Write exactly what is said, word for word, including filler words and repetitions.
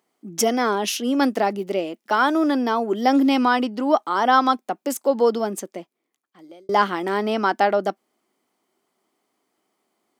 ಜನ ಶ್ರೀಮಂತ್ರಾಗಿದ್ರೆ ಕಾನೂನನ್ನ ಉಲ್ಲಂಘ್ನೆ ಮಾಡಿದ್ರೂ ಆರಾಮಾಗ್ ತಪ್ಪಿಸ್ಕೋಬೋದು ಅನ್ಸತ್ತೆ. ಅಲ್ಲೆಲ್ಲ ಹಣನೇ ಮಾತಾಡೋದಪ್ಪ.